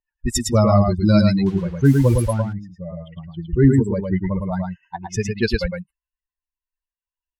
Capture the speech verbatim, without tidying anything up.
This is where I was learning all the way through qualifying. This is where I was trying to improve all the way through qualifying. And he said it just went